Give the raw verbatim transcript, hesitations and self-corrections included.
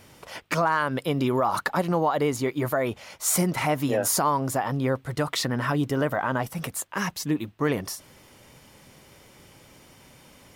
glam indie rock. I don't know what it is. You're, you're very synth heavy yeah. in songs and your production and how you deliver. And I think it's absolutely brilliant.